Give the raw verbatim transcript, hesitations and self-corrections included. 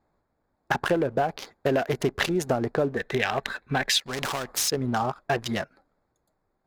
Après le bac, elle a été prise dans l'école de théâtre Max Reinhardt Seminar à Vienne.